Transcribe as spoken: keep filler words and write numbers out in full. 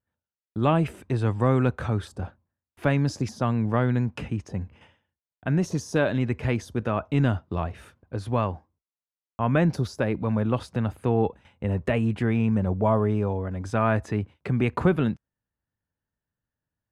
Life is a roller coaster, famously sung Ronan Keating, and this is certainly the case with our inner life as well. Our mental state when we're lost in a thought, in a daydream, in a worry or an anxiety can be equivalent